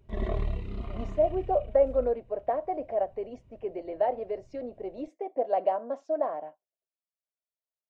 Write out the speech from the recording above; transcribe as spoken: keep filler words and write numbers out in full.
Di seguito vengono riportate le caratteristiche delle varie versioni previste per la gamma Solara.